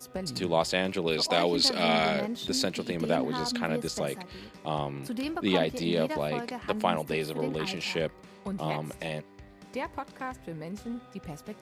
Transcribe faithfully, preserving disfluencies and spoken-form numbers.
to Los Angeles, that was uh, the central theme of that was just kind of this like um, the idea of like the final days of a relationship um, and